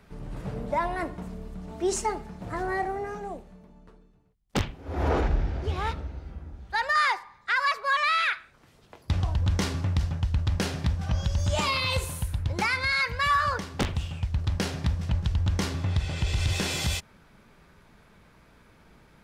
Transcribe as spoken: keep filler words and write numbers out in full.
Tendangan pisang ala Ronaldo. Ya. Tuan Bos, awas bola. Yes. Tendangan maut.